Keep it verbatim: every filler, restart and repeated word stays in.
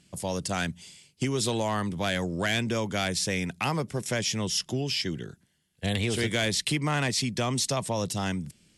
all the time. He was alarmed by a rando guy saying, I'm a professional school shooter. And he was so you guys, keep in mind, I see dumb stuff all the time.